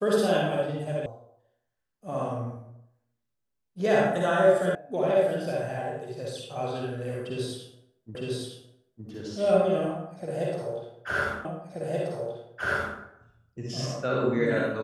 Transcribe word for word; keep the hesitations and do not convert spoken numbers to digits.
First time I didn't have it. Um, yeah, and I have friends. Well, I have friends that had it. They tested positive, and they were just, just, just. Well, you know, I got a head cold. I got a head cold. It's um, so weird.